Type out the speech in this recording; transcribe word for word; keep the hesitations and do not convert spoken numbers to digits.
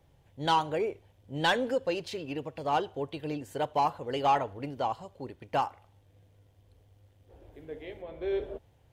நாங்கள் நன்கு பயிற்சியில் ஈடுபட்டதால் போட்டிகளில் சிறப்பாக விளையாட முடிந்ததாக குறிப்பிட்டார். இந்த கேம் வந்து